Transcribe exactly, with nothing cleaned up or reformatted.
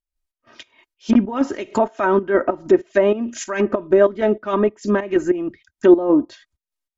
He was a co-founder of the famed Franco-Belgian comics magazine "Pilote".